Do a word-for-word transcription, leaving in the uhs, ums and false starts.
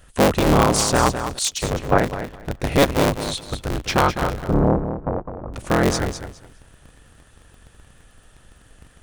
forty miles south of Stuart Lake, at the headwaters of the Nechaco, the Fraser.